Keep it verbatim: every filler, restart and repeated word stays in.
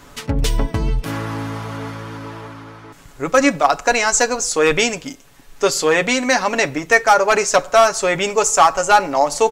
रूपा जी बात करें यहाँ से अगर सोयाबीन की, तो सोयाबीन में हमने बीते कारोबारी सप्ताह सोयाबीन को सात हजार नौ सौ